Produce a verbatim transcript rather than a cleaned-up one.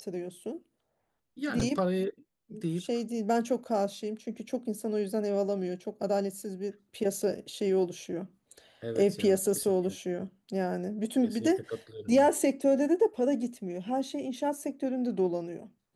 yaptırıyorsun Yani deyip parayı deyip şey değil, ben çok karşıyım çünkü çok insan o yüzden ev alamıyor. Çok adaletsiz bir piyasa şeyi oluşuyor. Ev evet ya, piyasası kesinlikle oluşuyor. Yani bütün bir de kesinlikle katılıyorum diğer ben. sektörlere de para gitmiyor. Her şey inşaat sektöründe dolanıyor.